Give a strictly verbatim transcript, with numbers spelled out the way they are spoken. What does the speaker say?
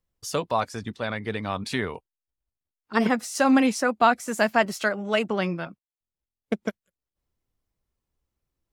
soapboxes you plan on getting on too? I have so many soapboxes, I've had to start labeling them.